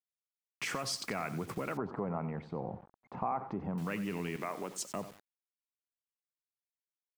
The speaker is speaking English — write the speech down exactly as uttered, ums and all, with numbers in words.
Trust God with whatever's going on in your soul. Talk to him regularly about what's up